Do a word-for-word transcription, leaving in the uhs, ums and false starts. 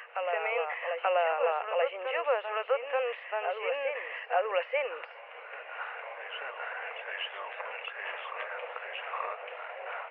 a la, a la, a la, a la gent jove, sobretot doncs, doncs gent adolescents.